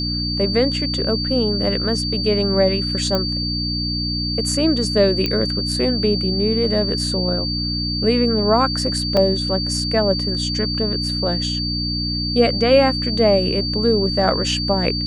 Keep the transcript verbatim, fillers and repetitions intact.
they ventured to opine that it must be getting ready for something. It seemed as though the earth would soon be denuded of its soil, leaving the rocks exposed like a skeleton stripped of its flesh. Yet day after day it blew without respite,